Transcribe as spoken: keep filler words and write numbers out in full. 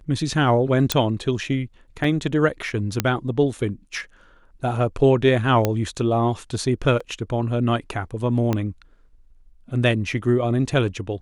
Missus Howell went on till she came to directions about the bullfinch that her poor dear Howell used to laugh to see perched upon her nightcap of a morning, and then she grew unintelligible.